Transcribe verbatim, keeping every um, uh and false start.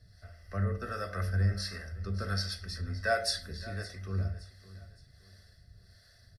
per ordre de preferència, totes les especialitats que siga titular.